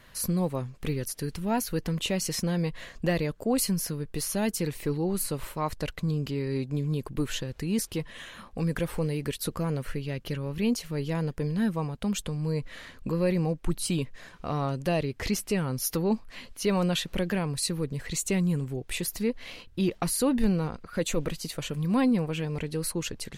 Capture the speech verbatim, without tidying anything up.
Снова приветствует вас. В этом часе с нами Дарья Косинцева, писатель, философ, автор книги «Дневник бывшей атеистки». У микрофона Игорь Цуканов и я, Кира Лаврентьева. Я напоминаю вам о том, что мы говорим о пути а, Дарьи к христианству. Тема нашей программы сегодня «Христианин в обществе». И особенно хочу обратить ваше внимание, уважаемый радиослушатель,